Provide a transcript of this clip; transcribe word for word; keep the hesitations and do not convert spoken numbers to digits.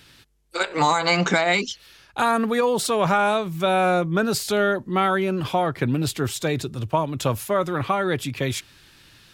Good morning, Craig. And we also have uh, Minister Marion Harkin, Minister of State at the Department of Further and Higher Education.